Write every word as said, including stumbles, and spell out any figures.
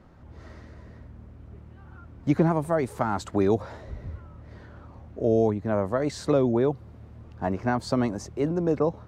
You can have a very fast wheel, or you can have a very slow wheel, and you can have something that's in the middle